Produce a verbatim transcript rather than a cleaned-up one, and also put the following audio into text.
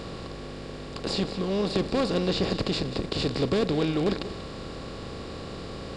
سي اون سيبوز ان شي حد كيشد كيشد البيض هو الاول